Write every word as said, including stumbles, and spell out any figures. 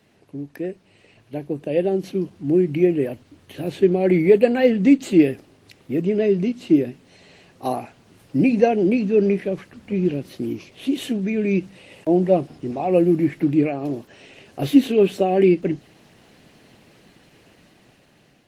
Comunque, da questa erano muy diele, se mari jedna ediție, jedna ediție a nikda nikdo nechal študírať z nich. Si sú byli, onda málo ľudí študíralo, a si sú ostali pri